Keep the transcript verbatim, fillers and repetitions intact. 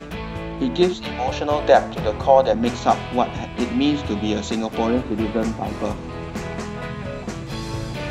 He gives emotional depth to the core that makes up what it means to be a Singaporean citizen by birth.